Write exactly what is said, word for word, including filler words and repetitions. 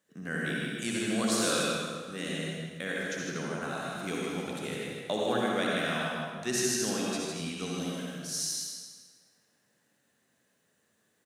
nerdy, even more so than Eric the Troubadour and I, the Oklahoma Kid. I'll warn you right now, this is going to be the layman's